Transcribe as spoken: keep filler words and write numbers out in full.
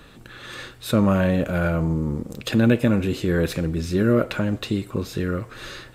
So my um, kinetic energy here is going to be zero at time t equals zero,